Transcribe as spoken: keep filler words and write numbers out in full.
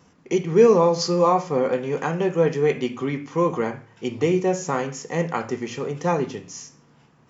It will also offer a new undergraduate degree programme in data science and artificial intelligence.